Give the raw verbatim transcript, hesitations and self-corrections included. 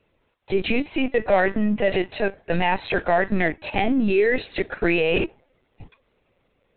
Did you see the garden that it took the master gardener ten years to create?